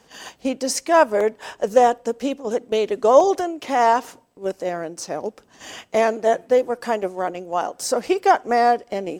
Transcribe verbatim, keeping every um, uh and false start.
he discovered that the people had made a golden calf with Aaron's help, and that they were kind of running wild. So he got mad and he